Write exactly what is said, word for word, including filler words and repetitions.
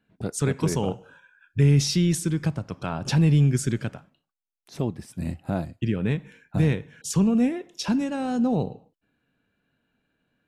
それこそ霊視する方とかチャネリングする方、そうですね、はい、いるよね、はい、でそのねチャネラーの